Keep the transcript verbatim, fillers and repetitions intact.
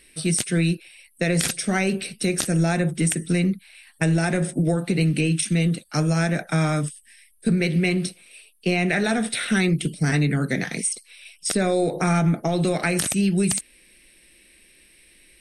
history that a strike takes a lot of discipline, a lot of work and engagement, a lot of commitment, and a lot of time to plan and organize. So um, although I see we